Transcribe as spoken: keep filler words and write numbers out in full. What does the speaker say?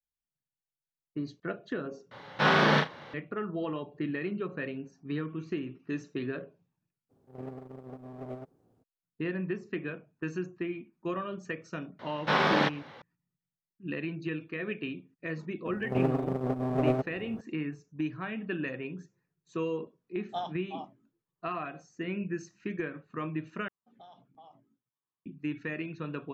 The structures lateral wall of the laryngopharynx, we have to see this figure. Here in this figure, this is the coronal section of the laryngeal cavity. As we already know, the pharynx is behind the larynx. So if we are seeing this figure from the front, the pharynx on the